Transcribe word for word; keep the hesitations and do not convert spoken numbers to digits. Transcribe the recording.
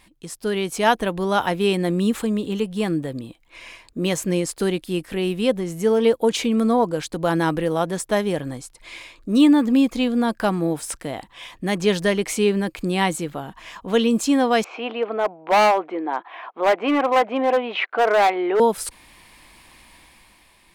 История театра была овеяна мифами и легендами. Местные историки и краеведы сделали очень много, чтобы она обрела достоверность. Нина Дмитриевна Комовская, Надежда Алексеевна Князева, Валентина Васильевна Балдина, Владимир Владимирович Королёв.